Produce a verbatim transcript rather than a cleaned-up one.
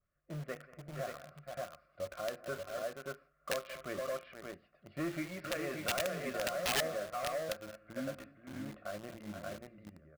im sechsten Vers. Dort heißt es, heißt es Gott spricht. Gott spricht. Ich will für Israel sein wie der Baum, das es blüht, blüht eine Lilie.